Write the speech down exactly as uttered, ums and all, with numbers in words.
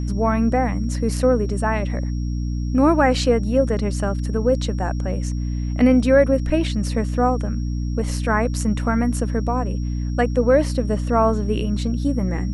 warring barons who sorely desired her, nor why she had yielded herself to the witch of that place, and endured with patience her thraldom, with stripes and torments of her body, like the worst of the thralls of the ancient heathen men.